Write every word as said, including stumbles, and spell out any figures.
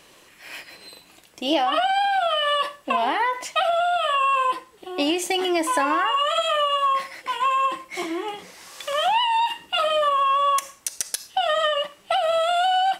Theo? What? Are you singing a song?